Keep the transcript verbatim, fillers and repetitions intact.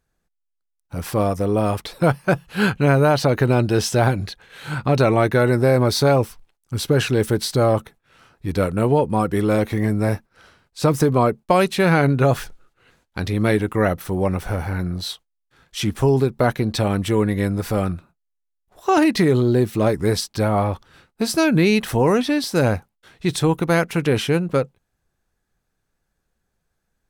Her father laughed. Now that I can understand. I don't like going in there myself, especially if it's dark. You don't know what might be lurking in there. Something might bite your hand off. And he made a grab for one of her hands. She pulled it back in time, joining in the fun. Why do you live like this, Dar? There's no need for it, is there? You talk about tradition, but...